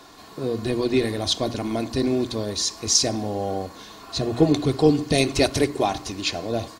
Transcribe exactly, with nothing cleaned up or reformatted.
Devo dire che la squadra ha mantenuto e, e siamo, siamo comunque contenti a tre quarti, diciamo, dai.